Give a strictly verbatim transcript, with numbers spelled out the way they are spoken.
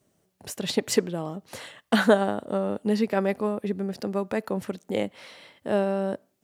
strašně přibrala. A neříkám, jako, že by mi v tom bylo úplně komfortně.